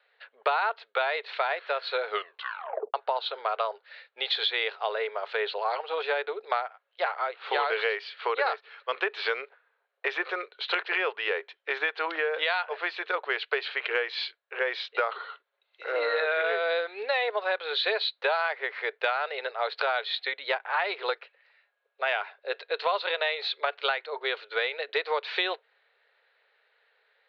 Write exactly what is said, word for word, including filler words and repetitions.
baat bij het feit dat ze hun aanpassen, maar dan niet zozeer alleen maar vezelarm zoals jij doet, maar ja, voor juist, de race, voor de ja. race. Want dit is een, is dit een structureel dieet? Is dit hoe je, ja. of is dit ook weer specifiek race, race dag? Uh, uh, nee, want hebben ze zes dagen gedaan in een Australische studie. Ja, eigenlijk, nou ja, het, het was er ineens, maar het lijkt ook weer verdwenen. Dit wordt veel